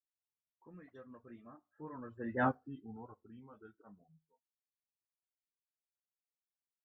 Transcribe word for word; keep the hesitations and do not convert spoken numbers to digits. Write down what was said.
Come il giorno prima, furono svegliati un'ora prima del tramonto.